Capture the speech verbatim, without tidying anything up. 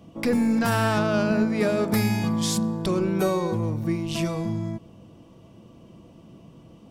que nadie ha visto lo vi yo.